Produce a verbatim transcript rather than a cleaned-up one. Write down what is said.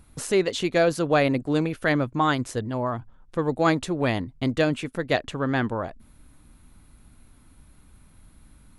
"See that she goes away in a gloomy frame of mind," said Nora, "for we're going to win, and don't you forget to remember it."